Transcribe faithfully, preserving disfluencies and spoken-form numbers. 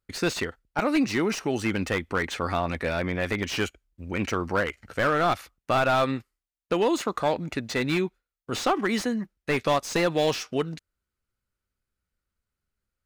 It's this year. I don't think Jewish schools even take breaks for Hanukkah. I mean, I think it's just winter break. Fair enough. But um, the woes for Carleton continue. For some reason, they thought Sam Walsh wouldn't